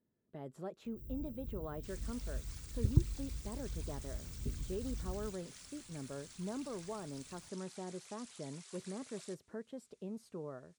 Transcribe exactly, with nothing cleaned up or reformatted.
Beds let you individualize your comfort, so you sleep better together. J D Power ranks Sleep Number number one in customer satisfaction with mattresses purchased in-store.